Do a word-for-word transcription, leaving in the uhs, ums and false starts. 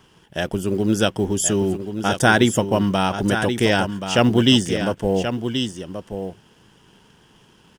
eh, kuzungumza kuhusu eh, taarifa kwamba kumetokea shambulizi ambapo shambulizi ambapo